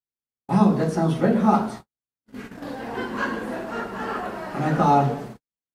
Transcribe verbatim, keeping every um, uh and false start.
Wow, that sounds red hot. And I thought,